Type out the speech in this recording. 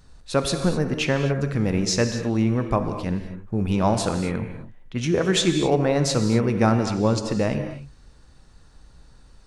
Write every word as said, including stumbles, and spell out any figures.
Subsequently, the chairman of the committee said to the leading Republican, whom he also knew, "Did you ever see the old man so nearly gone as he was today?"